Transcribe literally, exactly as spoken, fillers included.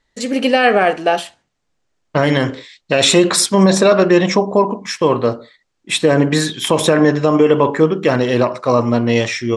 bilgiler verdiler. Aynen. Ya şey kısmı mesela da beni çok korkutmuştu orada. İşte hani biz sosyal medyadan böyle bakıyorduk yani el altı kalanlar ne yaşıyor